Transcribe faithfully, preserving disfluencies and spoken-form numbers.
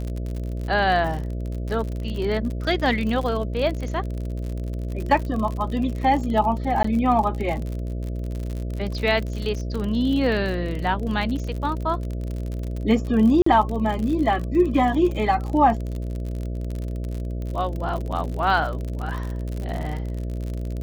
Euh, donc, il est entré dans l'Union européenne, c'est ça? Exactement. En deux mille treize, il est rentré à l'Union européenne. Ben, tu as dit l'Estonie, euh, la Roumanie, c'est quoi encore? L'Estonie, la Roumanie, la Bulgarie et la Croatie. Waouh, waouh, waouh, waouh.